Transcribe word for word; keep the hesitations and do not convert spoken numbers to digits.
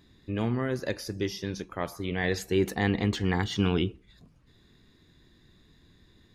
Numerous exhibitions across the United States and internationally.